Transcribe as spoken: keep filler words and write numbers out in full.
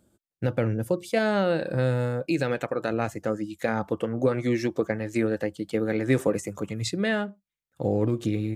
να παίρνουν φωτιά. Ε, είδαμε τα πρώτα λάθη τα οδηγικά από τον Guan Yu Zhou που έκανε δύο δετάκια και έβγαλε δύο φορές την κόκκινη σημαία. Ο Rookie